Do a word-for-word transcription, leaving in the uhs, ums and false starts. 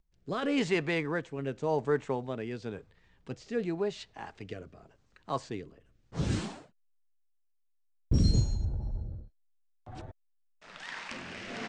A lot easier being rich when it's all virtual money, isn't it? But still you wish? Ah, forget about it. I'll see you later.